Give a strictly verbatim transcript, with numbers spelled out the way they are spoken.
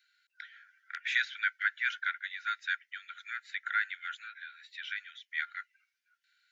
Общественная поддержка Организации Объединенных Наций крайне важна для достижения успеха.